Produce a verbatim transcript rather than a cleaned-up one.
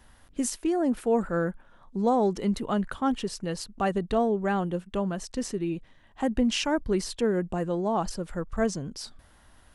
his feeling for her, lulled into unconsciousness by the dull round of domesticity, had been sharply stirred by the loss of her presence.